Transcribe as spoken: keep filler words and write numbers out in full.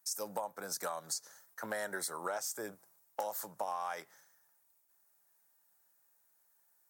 still bumping his gums. Commanders arrested off a bye.